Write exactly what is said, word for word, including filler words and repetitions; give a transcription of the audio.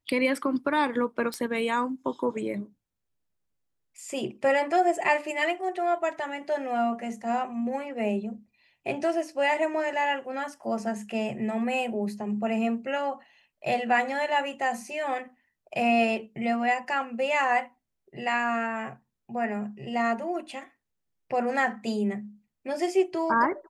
querías comprarlo, pero se veía un poco viejo. Sí, pero entonces al final encontré un apartamento nuevo que estaba muy bello. Entonces voy a remodelar algunas cosas que no me gustan. Por ejemplo, el baño de la habitación, eh, le voy a cambiar la, bueno, la ducha por una tina. No sé si tú Ay,